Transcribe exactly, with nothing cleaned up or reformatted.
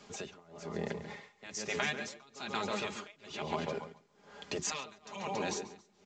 Sicherheit zu gehen. Jetzt die Welt ist Gott sei Dank viel friedlicher heute. Die Zahl der Toten ist